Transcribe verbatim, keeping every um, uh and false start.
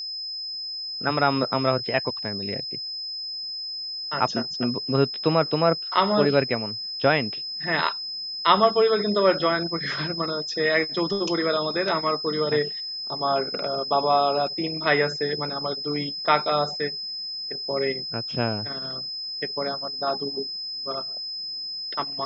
না, আমরা আমরা আমরা হচ্ছে একক ফ্যামিলি আর কি। আচ্ছা আপ- আচ্ছা। বন্ধু, তোমার তোমার আমার, পরিবার কেমন? জয়েন্ট? হ্যাঁ, আ- আমার পরিবার কিন্তু আবার জয়েন্ট পরিবার, মানে হচ্ছে এক যৌথ পরিবার আমাদের। আমার পরিবারে আচ্ছা। আমার আহ, বাবারা তিন ভাই আছে, মানে আমার দুই কাকা আছে, এরপরে আচ্ছা। আহ, এরপরে আমার দাদু বা ঠাম্মা